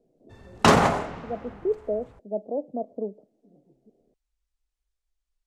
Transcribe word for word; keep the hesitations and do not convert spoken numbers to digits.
Запусти тест запрос маршрут.